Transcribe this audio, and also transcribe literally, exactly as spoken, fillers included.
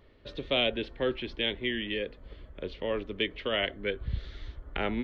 justified this purchase down here yet as far as the big track, but I'm